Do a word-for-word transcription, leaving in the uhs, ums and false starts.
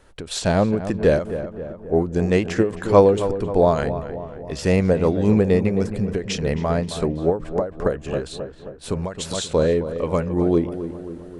of sound with the deaf, or with the nature of colors with the blind, is aimed at illuminating with conviction a mind so warped by prejudice, so much the slave of unruly